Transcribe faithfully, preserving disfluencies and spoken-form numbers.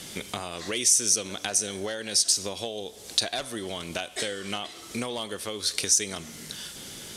uh, racism as an awareness to the whole, to everyone, that they're not no longer focusing on